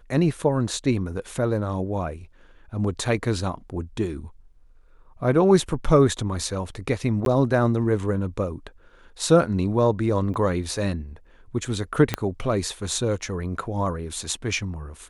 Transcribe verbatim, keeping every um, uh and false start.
Any foreign steamer that fell in our way and would take us up would do. I'd always proposed to myself to get him well down the river in a boat, certainly well beyond Gravesend, which was a critical place for search or inquiry if suspicion were afoot.